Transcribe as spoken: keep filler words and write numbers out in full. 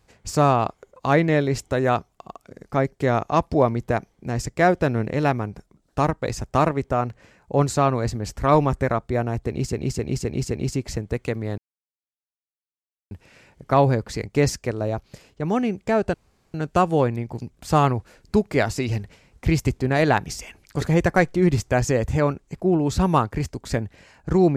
saa aineellista ja kaikkea apua, mitä näissä käytännön elämän tarpeissa tarvitaan, on saanut esimerkiksi traumaterapia näiden isen, isen, isen, isen, isiksen tekemien kauheuksien keskellä ja, ja monin käytännön tavoin niin kuin saanut tukea siihen kristittynä elämiseen, koska heitä kaikki yhdistää se, että he, on, he kuuluu samaan Kristuksen ruumiin